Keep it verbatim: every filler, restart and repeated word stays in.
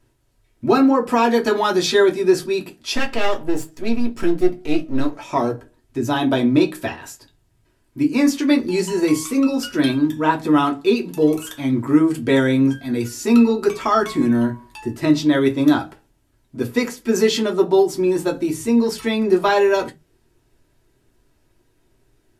One more project I wanted to share with you this week. Check out this three D printed eight note harp designed by Makefast. The instrument uses a single string wrapped around eight bolts and grooved bearings and a single guitar tuner to tension everything up. The fixed position of the bolts means that the single string divided up